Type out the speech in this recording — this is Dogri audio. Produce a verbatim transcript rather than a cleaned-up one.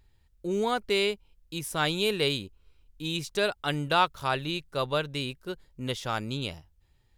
उ'आं ते ईसाइयें लेई, ईस्टर अंडा खाल्ली कबर दी इक नशानी ऐ।